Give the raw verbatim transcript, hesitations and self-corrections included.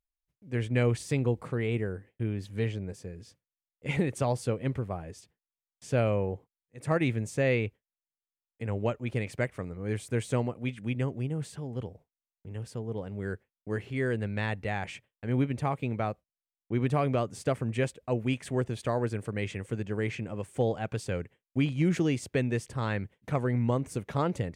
there's no single creator whose vision this is. And it's also improvised. So it's hard to even say, you know, what we can expect from them. There's there's so much we we know we know so little. We know so little, and we're we're here in the mad dash. I mean, we've been talking about we've been talking about stuff from just a week's worth of Star Wars information for the duration of a full episode. We usually spend this time covering months of content.